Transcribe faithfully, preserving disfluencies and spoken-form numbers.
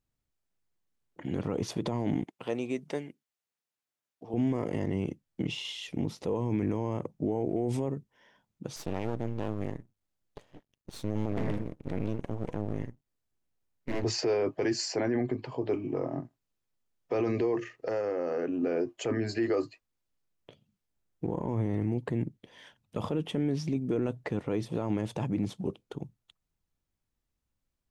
ان الرئيس بتاعهم غني جدا، وهم يعني مش مستواهم اللي هو واو اوفر، بس لعيبة جامدة اوي يعني. بس هم جامدين جامدين اوي اوي يعني. بس آه، باريس السنة دي ممكن تاخد البالون دور، الشامبيونز ليج قصدي. واه يعني ممكن لو خدوا تشامبيونز ليج بيقولك الرئيس بتاعهم هيفتح بين سبورت.